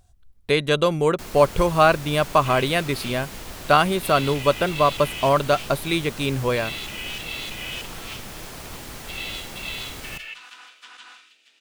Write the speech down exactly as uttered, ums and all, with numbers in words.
ਤੇ ਜਦੋਂ ਮੁੜ ਪੌਠੋਹਾਰ ਦੀਆਂ ਪਹਾੜੀਆਂ ਦਿਸੀਆਂ, ਤਾਂ ਹੀ ਸਾਨੂੰ ਵਤਨ ਵਾਪਸ ਆਉਣ ਦਾ ਅਸਲੀ ਯਕੀਨ ਹੋਇਆ.